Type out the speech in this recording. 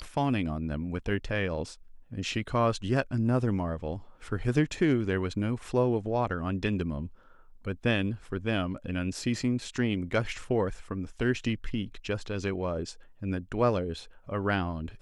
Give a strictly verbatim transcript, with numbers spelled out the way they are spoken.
fawning on them with their tails. And she caused yet another marvel, for hitherto there was no flow of water on Dindymum, but then, for them, an unceasing stream gushed forth from the thirsty peak just as it was, and the dwellers around